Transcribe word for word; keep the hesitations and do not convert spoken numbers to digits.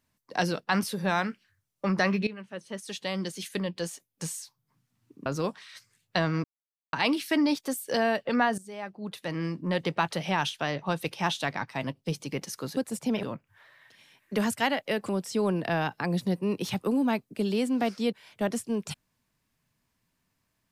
also anzuhören, um dann gegebenenfalls festzustellen, dass ich finde, dass das also ähm, eigentlich finde ich das äh, immer sehr gut, wenn eine Debatte herrscht, weil häufig herrscht da gar keine richtige Diskussion. Kurzes Thema. Du hast gerade äh, Kommotion äh, angeschnitten. Ich habe irgendwo mal gelesen bei dir, du hattest einen